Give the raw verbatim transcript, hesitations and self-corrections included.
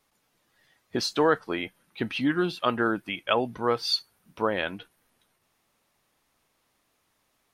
Historically, computers under the Elbrus brand